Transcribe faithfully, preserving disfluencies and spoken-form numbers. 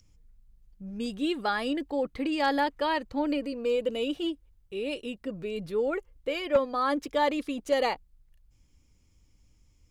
मिगी वाइन कोठड़ी आह्‌ला घर थ्होने दी मेद नेईं ही एह् इक बेजोड़ ते रोमांचकारी फीचर ऐ!